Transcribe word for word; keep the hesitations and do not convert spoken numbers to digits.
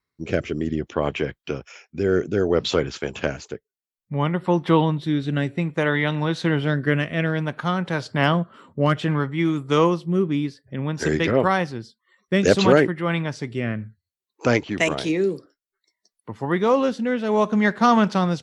Capture Media Project. Uh, their their website is fantastic. Wonderful, Joel and Susan. I think that our young listeners are going to enter in the contest now, watch and review those movies, and win some big go. prizes. Thanks That's so much right. for joining us again. Thank you, Thank Brian. you. Before we go, listeners, I welcome your comments on this